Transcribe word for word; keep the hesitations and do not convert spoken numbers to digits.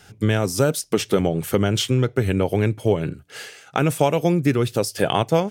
Mehr Selbstbestimmung für Menschen mit Behinderung in Polen. Eine Forderung, die durch das Theater,